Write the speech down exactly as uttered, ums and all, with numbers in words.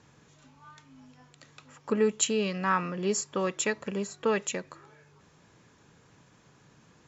включи нам листочек листочек